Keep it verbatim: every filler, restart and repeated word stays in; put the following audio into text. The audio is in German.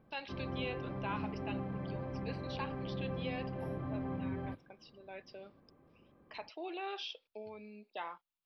dann studiert und da habe ich dann Religionswissenschaften studiert. Da sind ja ganz, ganz viele Leute katholisch und ja,